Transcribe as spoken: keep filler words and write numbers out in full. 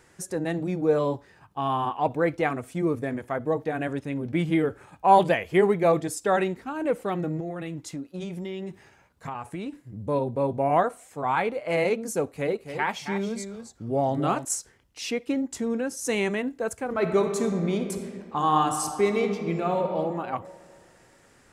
And then we will, uh, I'll break down a few of them. If I broke down everything, we'd be here all day. Here we go, just starting kind of from the morning to evening. Coffee, Bobo Bar, fried eggs, okay, okay. Cashews, cashews, walnuts, chicken, tuna, salmon. That's kind of my go-to meat. Uh, spinach, you know, oh my... Oh.